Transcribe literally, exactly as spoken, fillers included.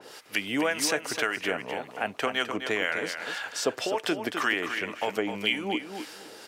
The U N Secretary-General, Antonio Guterres, supported the creation of a new